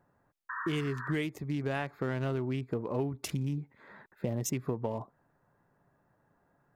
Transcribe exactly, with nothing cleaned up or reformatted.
It is great to be back for another week of O T Fantasy Football.